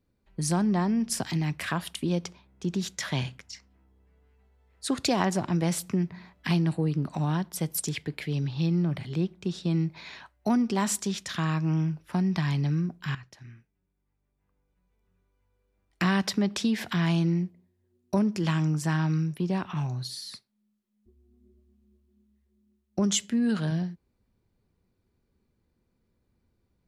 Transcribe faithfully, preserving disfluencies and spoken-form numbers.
sondern zu einer Kraft wird, die dich trägt. Such dir also am besten einen ruhigen Ort, setz dich bequem hin oder leg dich hin und lass dich tragen von deinem Atem. Atme tief ein und langsam wieder aus. Und spüre,